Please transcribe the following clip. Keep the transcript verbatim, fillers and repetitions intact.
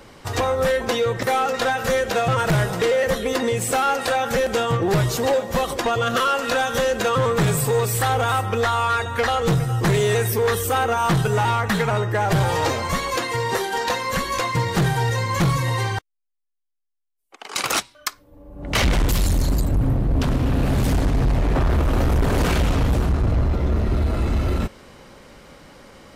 video call रगे दो der भी मिसाल रगे दो वचो पखपल हाल रगे दो सो सारा ब्लाकड़ल वे सो सारा ब्लाकड़ल करा